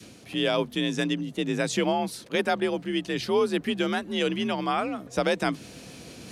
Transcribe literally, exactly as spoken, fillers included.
puis à obtenir des indemnités, des assurances, rétablir au plus vite les choses et puis de maintenir une vie normale. Ça va être un